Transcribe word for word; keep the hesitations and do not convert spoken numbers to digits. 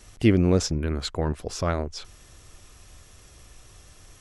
Stephen listened in a scornful silence.